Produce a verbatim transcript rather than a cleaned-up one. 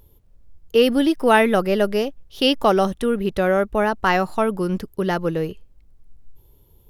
এইবুলি কোৱাৰ লগে লগে সেই কলহটোৰ ভিতৰৰ পৰা পায়সৰ গোন্ধ ওলাবলৈ